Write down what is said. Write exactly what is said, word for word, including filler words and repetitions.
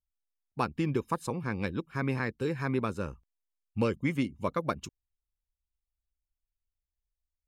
Bản tin được phát sóng hàng ngày lúc hai mươi hai tới hai mươi ba giờ. Mời quý vị và các bạn chú